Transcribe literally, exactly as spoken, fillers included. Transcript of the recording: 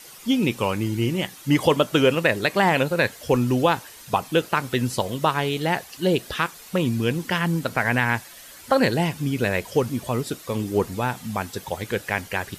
ยิ่งในกรณีนี้เนี่ยมีคนมาเตือนตั้งแต่แรกๆนะตั้งแต่คนรู้ว่าบัตรเลือกตั้งเป็นสองใบและเลขพรรคไม่เหมือนกันต่างๆนานาตั้งแต่แรกมีหลายๆคนมีความรู้สึกกังวลว่ามันจะก่อให้เกิดการกาผิด